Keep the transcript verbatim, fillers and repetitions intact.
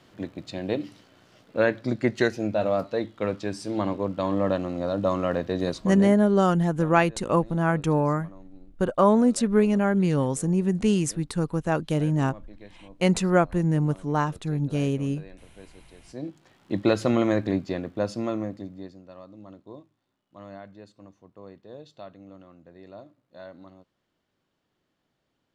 Click ఇచ్చేయండి. Right click ఇచ్చేసిన తర్వాత ఇక్కడ వచ్చేసి మనకు డౌన్లోడ్ అని ఉంది కదా, డౌన్లోడ్ అయితే చేసుకోండి. The men alone have the right to open our door, but only to bring in our mules, and even these we took without getting up, interrupting them with laughter and gaiety. ఈ plus symbol మీద click చేయండి. Plus symbol మీద click చేసిన తర్వాత మనకు మనం add చేసుకున్న photo అయితే స్టార్టింగ్లోనే ఉంటుంది. ఇలా మనం